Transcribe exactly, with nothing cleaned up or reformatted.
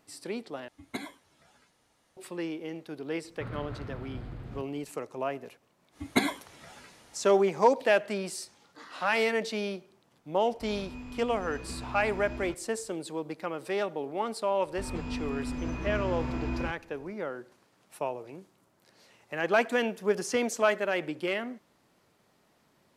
street lamp, hopefully into the laser technology that we will need for a collider. So we hope that these high-energy, multi-kilohertz, high rep rate systems will become available once all of this matures in parallel to the track that we are following. And I'd like to end with the same slide that I began.